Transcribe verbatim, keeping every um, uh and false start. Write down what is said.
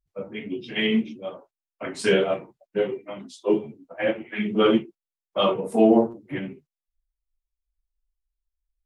I think will change. Uh, like I said, I've never come spoken to half of anybody uh, before, and